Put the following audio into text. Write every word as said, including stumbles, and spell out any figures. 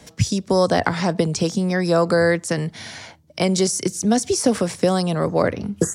people that are, have been taking your yogurts and and just, it must be so fulfilling and rewarding.